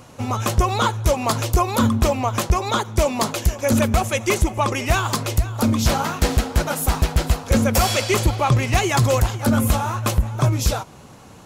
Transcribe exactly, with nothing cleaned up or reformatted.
Toma, toma, toma, toma, toma, toma. Recebeu feitiço pra brilhar. Tá mijar, tá dançar. Recebeu feitiço pra brilhar e agora? Tá dançar, tá mijar.